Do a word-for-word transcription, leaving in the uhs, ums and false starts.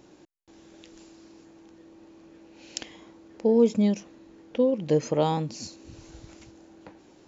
познер тур де франс